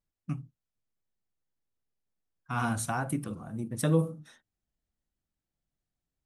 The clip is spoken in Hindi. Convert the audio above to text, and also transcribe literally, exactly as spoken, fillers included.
हाँ हाँ, सात ही तो मान ली, चलो।